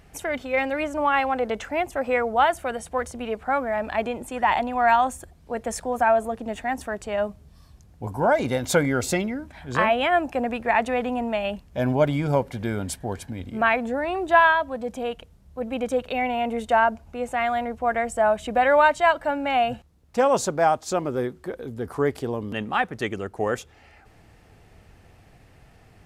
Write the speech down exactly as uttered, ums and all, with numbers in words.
Transferred here, and the reason why I wanted to transfer here was for the sports media program. I didn't see that anywhere else with the schools I was looking to transfer to. Well, great. And so you're a senior? Is that? I am going to be graduating in May. And what do you hope to do in sports media? My dream job would to take would be to take Erin Andrews' job, be a sideline reporter. So she better watch out come May. Tell us about some of the the curriculum in my particular course.